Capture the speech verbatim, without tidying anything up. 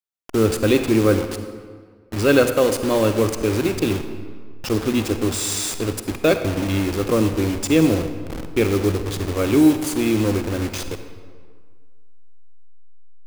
к столетию революции. В зале осталась малая горстка зрителей, чтобы обсудить эту, этот спектакль и затронутую им тему первые годы после революции, новая экономическая